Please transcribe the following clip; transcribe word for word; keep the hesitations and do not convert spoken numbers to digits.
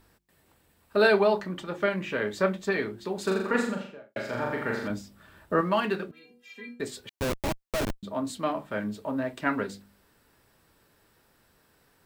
Hello, welcome to the phone show seventy-two. It's also the Christmas show, so happy Christmas. A reminder that we shoot this show on phones, on smartphones, on their cameras.